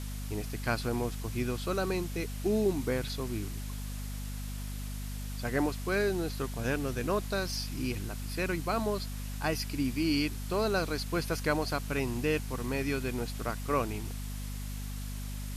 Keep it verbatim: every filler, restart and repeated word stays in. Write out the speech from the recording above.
En este caso hemos cogido solamente un verso bíblico. Saquemos pues nuestro cuaderno de notas y el lapicero y vamos a escribir todas las respuestas que vamos a aprender por medio de nuestro acrónimo.